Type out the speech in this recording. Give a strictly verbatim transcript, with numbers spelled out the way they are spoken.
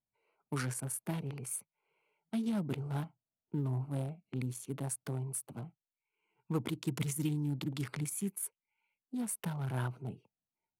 уже состарились, а я обрела новое лисье достоинство. Вопреки презрению других лисиц, я стала равной.